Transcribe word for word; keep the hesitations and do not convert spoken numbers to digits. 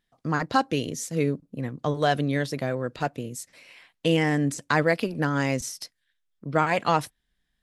my puppies who, you know, eleven years ago were puppies. And I recognized right off